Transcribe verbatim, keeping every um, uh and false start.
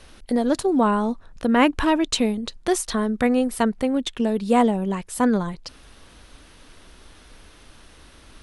In a little while, the magpie returned, this time bringing something which glowed yellow like sunlight.